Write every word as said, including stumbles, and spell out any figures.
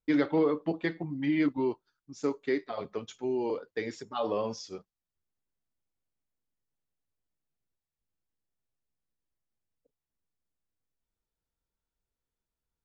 por que comigo? Não sei o que e tal. Então, tipo, tem esse balanço.